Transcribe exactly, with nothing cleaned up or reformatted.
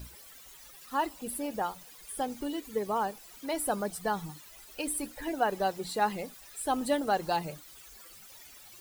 ਹਰ ਕਿਸੇ ਦਾ ਸੰਤੁਲਿਤ ਵਿਵਹਾਰ ਮੈਂ ਸਮਝਦਾ ਹਾਂ। ਇਹ ਸਿੱਖਣ ਵਰਗਾ ਵਿਸ਼ਾ ਹੈ, ਸਮਝਣ ਵਰਗਾ ਹੈ।